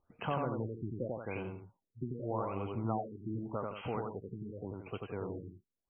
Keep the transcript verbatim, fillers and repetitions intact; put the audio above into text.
common misconception, the war was not the corrupt force of the platoon.